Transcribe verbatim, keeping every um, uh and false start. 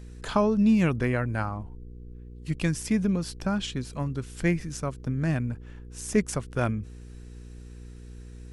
How near they are now! You can see the mustaches on the faces of the men, six of them.